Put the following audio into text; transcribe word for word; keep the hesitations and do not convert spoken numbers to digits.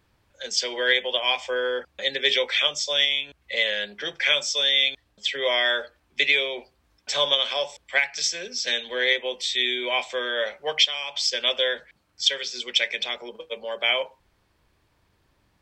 And so we're able to offer individual counseling and group counseling through our video telemental health practices. And we're able to offer workshops and other services, which I can talk a little bit more about.